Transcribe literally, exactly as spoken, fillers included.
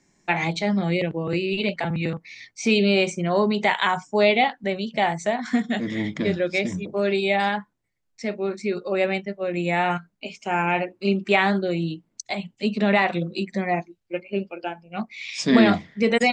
Carachas, no, yo no puedo vivir. En cambio, si mi vecino vomita afuera de mi casa, yo Limpia, creo que sí. sí podría, se, po- sí, obviamente podría estar limpiando y eh, ignorarlo, ignorarlo, creo que es lo importante, ¿no? Sí, Bueno, yo te tengo